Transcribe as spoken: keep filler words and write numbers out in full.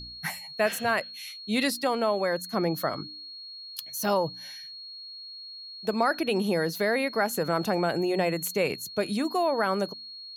That's not, you just don't know where it's coming from. So the marketing here is very aggressive, and I'm talking about in the United States, but you go around the